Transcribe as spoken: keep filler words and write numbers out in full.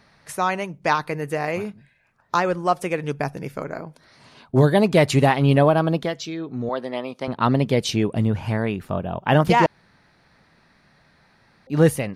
signing back in the day. I would love to get a new Bethany photo. We're going to get you that. And you know what I'm going to get you more than anything? I'm going to get you a new Harry photo. I don't think... Yeah. You... Listen,